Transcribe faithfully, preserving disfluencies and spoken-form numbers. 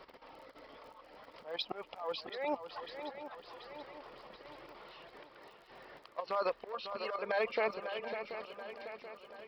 Fire smooth, power steering. Also has a four-speed automatic transmission.